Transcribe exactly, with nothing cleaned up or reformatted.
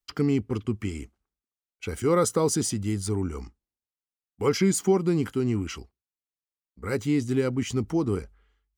и портупеи. Шофер остался сидеть за рулем. Больше из Форда никто не вышел. Братья ездили обычно подвое,